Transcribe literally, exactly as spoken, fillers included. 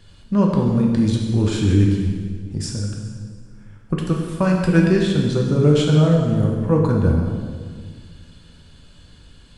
Not only these Bolsheviki, he said, but the fine traditions of the Russian army are broken down.